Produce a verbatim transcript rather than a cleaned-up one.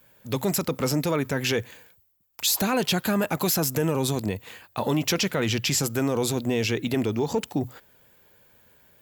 Dokonca to prezentovali tak, že stále čakáme, ako sa Zdeno rozhodne. A oni čo čakali, že či sa Zdeno rozhodne, že idem do dôchodku?